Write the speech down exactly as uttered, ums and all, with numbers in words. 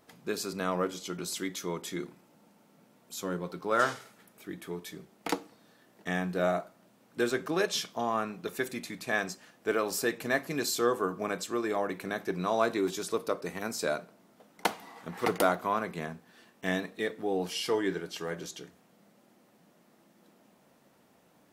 This is now registered as three two oh two. Sorry about the glare. three two oh two. And uh, there's a glitch on the fifty-two tens that it'll say connecting to server when it's really already connected, and all I do is just lift up the handset and put it back on again, and it will show you that it's registered.